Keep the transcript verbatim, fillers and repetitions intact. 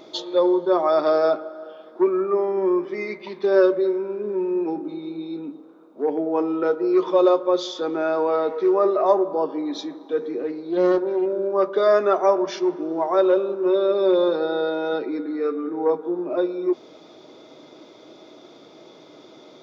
استودعها كل في كتاب مبين. وهو الذي خلق السماوات والأرض في ستة أيام وكان عرشه على الماء ليبلوكم أيكم